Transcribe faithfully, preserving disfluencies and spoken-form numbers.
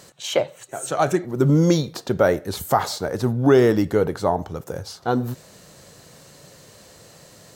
shifts. Yeah, so I think the meat debate is fascinating. It's a really good example of this. And